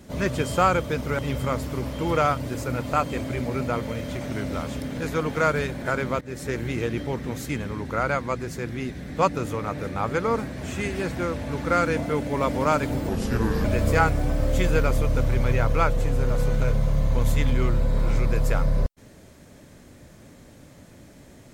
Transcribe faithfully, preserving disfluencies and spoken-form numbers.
necesară pentru infrastructura de sănătate, în primul rând, al municipiului Blaj. Este o lucrare care va deservi heliportul în sine, nu lucrarea, va deservi toată zona Târnavelor și este o lucrare pe o colaborare cu Consiliul Județean, cincizeci la sută Primăria Blaj, cincizeci la sută Consiliul Județean.